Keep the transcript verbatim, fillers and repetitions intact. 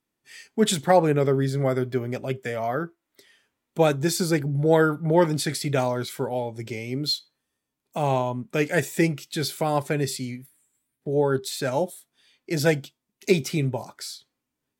which is probably another reason why they're doing it like they are. But this is like more more than sixty dollars for all of the games. Um, like I think just Final Fantasy four itself is like eighteen bucks.